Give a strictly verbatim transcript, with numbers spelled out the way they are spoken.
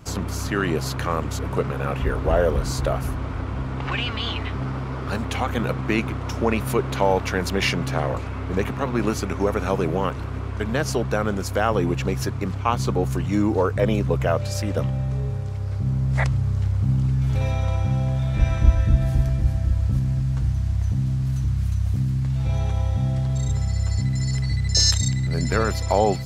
Some serious comms equipment out here, wireless stuff. What do you mean? I'm talking a big twenty-foot tall transmission tower, and they can probably listen to whoever the hell they want. They're nestled down in this valley, which makes it impossible for you or any lookout to see them. And there's all